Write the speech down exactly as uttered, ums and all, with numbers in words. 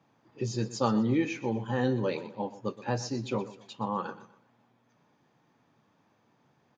is its unusual handling of the passage of time.